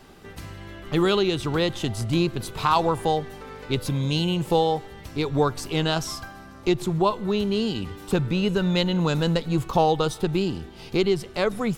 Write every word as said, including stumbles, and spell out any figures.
It really is rich, it's deep, it's powerful, it's meaningful, it works in us. It's what we need to be the men and women that you've called us to be. It is everything